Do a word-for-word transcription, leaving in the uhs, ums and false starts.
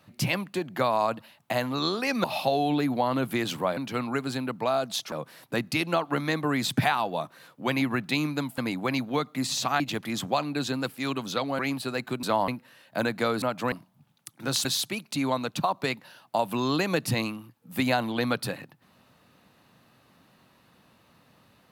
tempted God and limited the Holy One of Israel and turned rivers into blood. They did not remember his power when he redeemed them from me, when he worked his signs in Egypt, his wonders in the field of Zoan, dreams so they couldn't sing, and it goes not dream. Let's speak to you on the topic of limiting the unlimited.